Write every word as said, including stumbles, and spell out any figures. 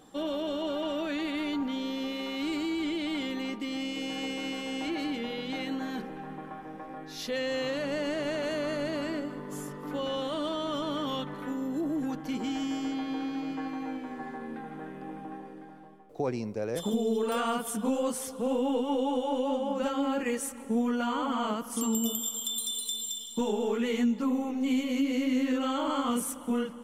Colindele. Skulați, gospodare, skulațu, colindumnii la ascult.